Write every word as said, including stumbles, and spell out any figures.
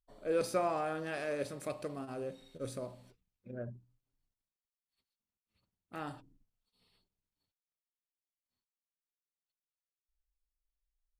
E lo so, sono fatto male, lo so. Eh. Ah,